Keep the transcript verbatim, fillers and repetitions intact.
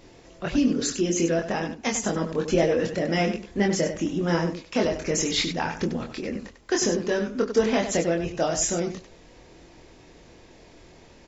A himnusz kéziratán ezt a napot jelölte meg nemzeti imánk keletkezési dátumaként. Köszöntöm dr. Herceg Anita asszonyt!